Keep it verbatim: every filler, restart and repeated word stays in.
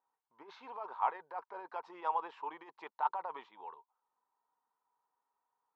বেশিরভাগ হাড়ের ডাক্তারের কাছেই আমাদের শরীরের চেয়ে টাকাটা বেশি বড়।